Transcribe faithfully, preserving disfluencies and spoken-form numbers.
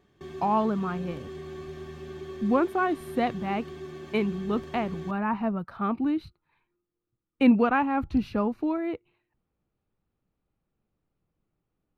all in my head. Once I sat back and looked at what I have accomplished and what I have to show for it,